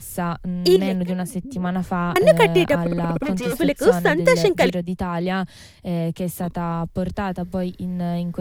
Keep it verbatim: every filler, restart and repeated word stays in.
Mh, meno di una settimana fa eh, alla contestazione del Giro d'Italia eh, che è stata portata poi in, in